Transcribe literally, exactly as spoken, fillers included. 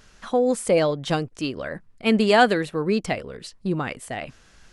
wholesale junk dealer, and the others were retailers, you might say.